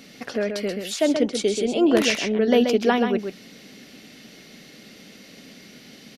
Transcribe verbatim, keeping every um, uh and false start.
Declarative sentences in English and related language.